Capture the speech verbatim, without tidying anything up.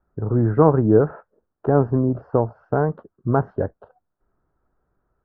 Rue Jean Rieuf, quinze mille cent cinq Massiac